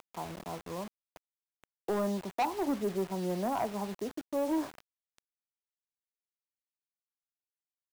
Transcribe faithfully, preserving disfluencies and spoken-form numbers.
fallen oder so. Und das war auch eine gute Idee von mir, ne? Also habe ich durchgezogen.